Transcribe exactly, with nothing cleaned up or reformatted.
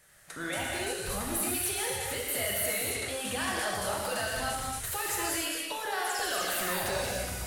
Rappen, Promis imitieren, Witze erzählen, egal ob Rock oder Pop, Volksmusik oder Blockflöte.